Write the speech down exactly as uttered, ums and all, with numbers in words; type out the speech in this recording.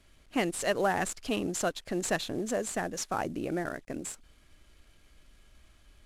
Hence at last came such concessions as satisfied the Americans.